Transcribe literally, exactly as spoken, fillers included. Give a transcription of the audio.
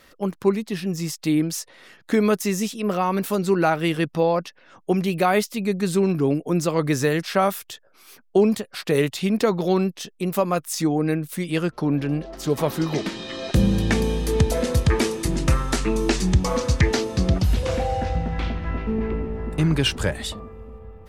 und politischen Systems kümmert sie sich im Rahmen von Solari Report um die geistige Gesundung unserer Gesellschaft und stellt Hintergrundinformationen für ihre Kunden zur Verfügung. Im Gespräch.